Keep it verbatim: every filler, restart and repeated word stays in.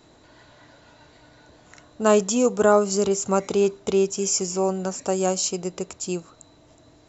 найди в браузере смотреть третий сезон настоящий детектив